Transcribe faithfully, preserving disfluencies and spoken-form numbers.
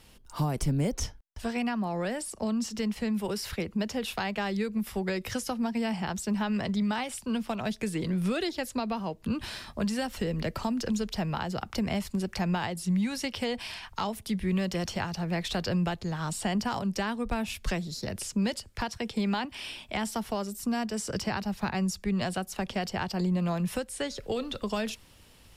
Heute mit Verena Morris und den Film Wo ist Fred? Mit Til Schweiger, Jürgen Vogel, Christoph Maria Herbst. Den haben die meisten von euch gesehen, würde ich jetzt mal behaupten. Und dieser Film, der kommt im September, also ab dem elften September als Musical auf die Bühne der Theaterwerkstatt im Bad Lars Center. Und darüber spreche ich jetzt mit Patrick Hehmann, erster Vorsitzender des Theatervereins Bühnenersatzverkehr Theaterlinie neunundvierzig und Rollstuhl